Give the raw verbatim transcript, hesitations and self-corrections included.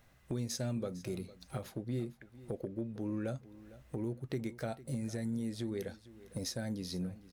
w'ensambagere afubye okugubbulula olw'okutegeka enzannyo eziwera ensangi zino.